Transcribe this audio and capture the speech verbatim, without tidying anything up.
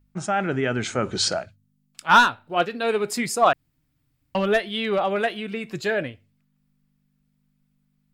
side or the other's focus side? Ah, well, I didn't know there were two sides. I will let you. I will let you lead the journey.